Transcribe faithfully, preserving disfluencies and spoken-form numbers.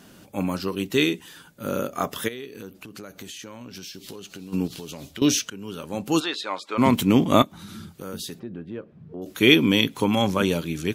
en majorité. Euh, après, euh, toute la question, je suppose que nous nous posons tous, que nous avons posé séance tenante, nous, hein, euh, c'était de dire, ok, mais comment on va y arriver?